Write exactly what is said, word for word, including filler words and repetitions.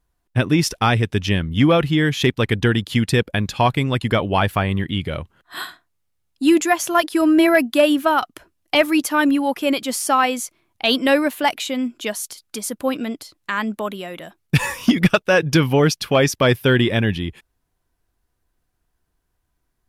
At least I hit the gym. You out here, shaped like a dirty Q-tip and talking like you got Wi-Fi in your ego. You dress like your mirror gave up. Every time you walk in, it just sighs. Ain't no reflection, just disappointment and body odor. You got that divorced twice by thirty energy.